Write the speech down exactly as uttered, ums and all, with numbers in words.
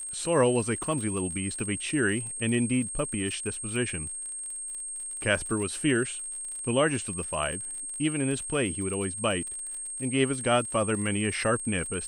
Sorrel was a clumsy little beast of a cheery and indeed puppyish disposition. Casper was fierce, the largest of the five. Even in his play he would always bite, and gave his godfather many a sharp nip as